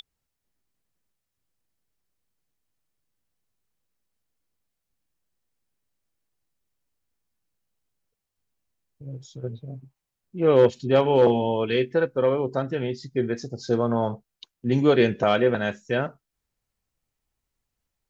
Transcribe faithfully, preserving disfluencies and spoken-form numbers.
Eh, sì, sì. Io studiavo lettere, però avevo tanti amici che invece facevano lingue orientali a Venezia